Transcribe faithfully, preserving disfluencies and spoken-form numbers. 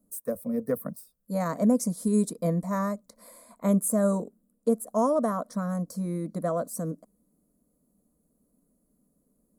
it's definitely a difference. Yeah, it makes a huge impact. And so it's all about trying to develop some